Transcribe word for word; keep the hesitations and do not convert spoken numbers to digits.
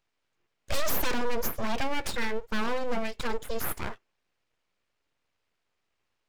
These settlements later returned following the Reconquista.